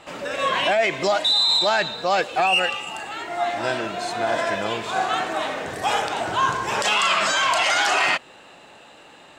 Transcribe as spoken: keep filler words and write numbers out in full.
Hey, blood, blood, blood, Albert. And then it smashed your nose.